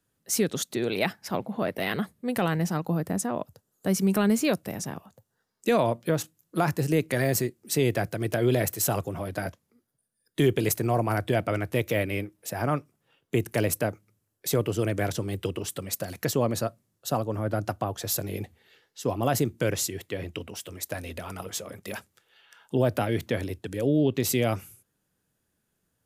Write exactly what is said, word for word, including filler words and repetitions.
sijoitustyyliä salkunhoitajana. Minkälainen salkunhoitaja sä oot? Tai minkälainen sijoittaja sä oot? Joo, jos lähtisi liikkeelle ensin siitä, että mitä yleisesti salkunhoitajat tyypillisesti normaalina työpäivänä tekee, niin sehän on pitkällistä sijoitusuniversumiin tutustumista. Eli Suomessa salkunhoitajan tapauksessa niin suomalaisiin pörssiyhtiöihin tutustumista ja niiden analysointia. Luetaan yhtiöihin liittyviä uutisia,